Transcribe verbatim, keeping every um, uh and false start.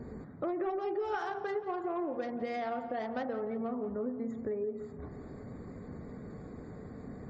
Oh my god, oh my god, I'm very for someone who went there. I was like, am I the only one who knows this place?